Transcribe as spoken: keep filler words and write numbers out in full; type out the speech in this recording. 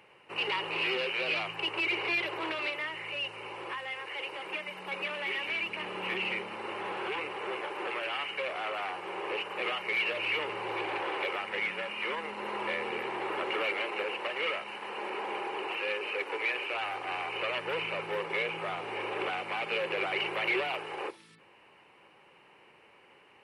Si quiere ser un homenaje a la evangelización española en América. Sí, sí, un, un homenaje a la evangelización, evangelización eh, naturalmente española. Se, se comienza a Zaragoza porque es la, la madre de la hispanidad.